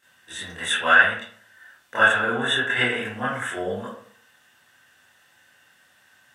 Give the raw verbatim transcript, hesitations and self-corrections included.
in this way, but I always appear in one form